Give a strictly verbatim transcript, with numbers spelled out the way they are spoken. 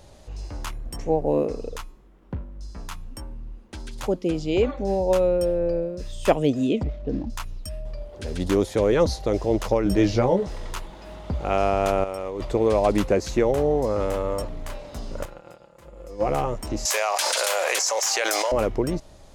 pour euh, protéger, pour euh, surveiller justement. La vidéosurveillance, c'est un contrôle des gens euh, autour de leur habitation, euh, euh, voilà, qui sert euh, essentiellement à la police.